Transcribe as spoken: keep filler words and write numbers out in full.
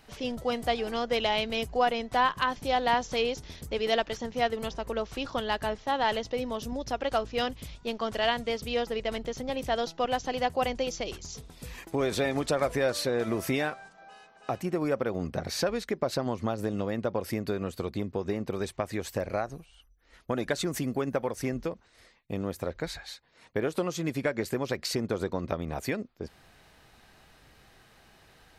cincuenta y uno de la eme cuarenta hacia las seis debido a la presencia de un obstáculo fijo en la calzada. Les pedimos mucha precaución y encontrarán desvíos debidamente señalizados por la salida cuarenta y seis. Pues eh, muchas gracias, eh, Lucía. A ti te voy a preguntar, ¿sabes que pasamos más del noventa por ciento de nuestro tiempo dentro de espacios cerrados? Bueno, y casi un cincuenta por ciento en nuestras casas. Pero esto no significa que estemos exentos de contaminación.